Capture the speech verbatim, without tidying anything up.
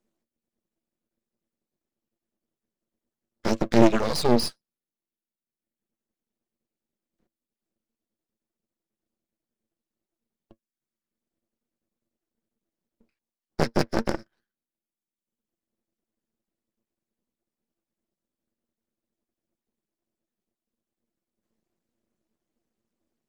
Algo peligrosos.